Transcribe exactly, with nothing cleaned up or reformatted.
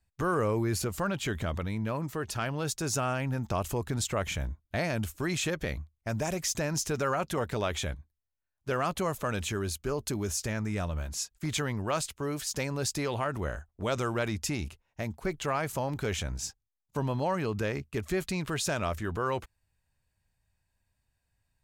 Burrow is a furniture company known for timeless design and thoughtful construction, and free shipping, and that extends to their outdoor collection. Their outdoor furniture is built to withstand the elements, featuring rust-proof stainless steel hardware, weather-ready teak, and quick-dry foam cushions. For Memorial Day, get fifteen percent off your Burrow